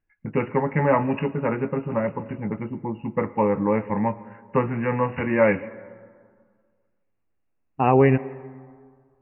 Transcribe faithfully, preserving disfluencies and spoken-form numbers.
Entonces como que me da mucho pesar ese personaje porque siento que su superpoder lo deformó. Entonces yo no sería ese. Ah, bueno.